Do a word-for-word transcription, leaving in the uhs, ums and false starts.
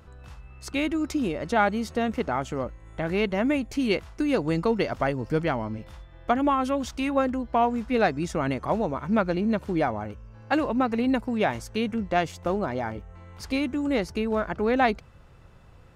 Scale two T a charge stand fit ashore. Dagay damage T two year wing out the apai who Piawami. But a maso scale one to power we feel like this one a comma, Magalina Kuyawari. Allo of Magalina Kuya, scale two dash stone ayari. Scale two ne scale one at way light.